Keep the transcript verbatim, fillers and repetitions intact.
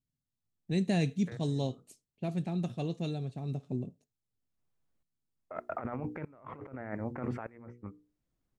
ان انت هتجيب خلاط. مش عارف انت عندك خلاط ولا مش عندك خلاط. انا ممكن اخلط، انا يعني ممكن ادوس عليه مثلا.